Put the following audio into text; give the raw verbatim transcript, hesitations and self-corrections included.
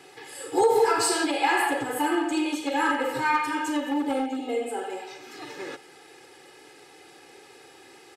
Ruft auch schon der erste Passant, den ich gerade gefragt hatte, wo denn die Mensa wäre.